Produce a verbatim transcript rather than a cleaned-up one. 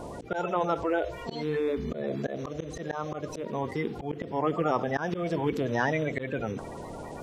പേരൻ്റെ വന്നപ്പോൾ ഈ emergency lamp അടിച്ച് നോക്കി പൂറ്റി പുറകെ കൂടെ. അപ്പം ഞാൻ ചോദിച്ച പൂറ്റി ഞാനിങ്ങനെ കേട്ടിട്ടുണ്ട്.